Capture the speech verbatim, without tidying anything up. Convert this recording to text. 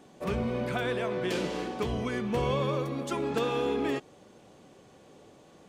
分开两边，都为梦中的